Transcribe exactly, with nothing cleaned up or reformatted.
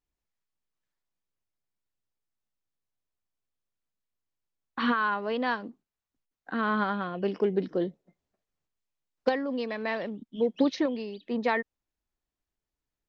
हाँ वही ना। हाँ हाँ हाँ, बिल्कुल बिल्कुल। कर लूंगी मैं मैं वो पूछ लूंगी तीन चार।